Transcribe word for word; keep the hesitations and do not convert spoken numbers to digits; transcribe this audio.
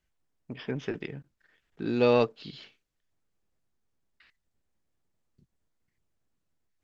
Es en serio. Loki.